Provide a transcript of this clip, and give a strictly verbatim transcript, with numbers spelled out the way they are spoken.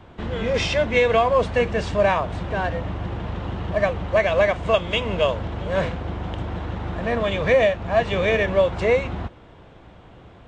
Mm-hmm. You should be able to almost take this foot out. Got it. Like a like a like a flamingo. Yeah. And then when you hit, as you hit and rotate,